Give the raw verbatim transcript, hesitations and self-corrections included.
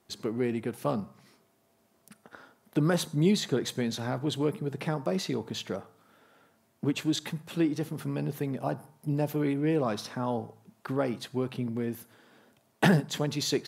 but really good fun. The most musical experience I had was working with the Count Basie Orchestra, which was completely different from anything. I'd never really realised how great working with twenty-six